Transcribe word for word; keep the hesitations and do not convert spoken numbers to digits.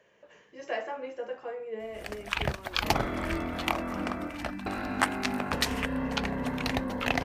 Just like somebody started calling me there and then it came on.